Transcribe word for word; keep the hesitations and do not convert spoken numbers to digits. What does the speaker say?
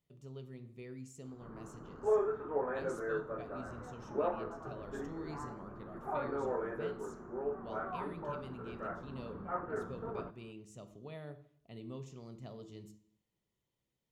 of delivering very similar messages. Hello, this is Orlando I spoke about using social media to tell our stories and market our fairs or events, while Aaron came in and gave the keynote and spoke about being self-aware and emotional intelligence.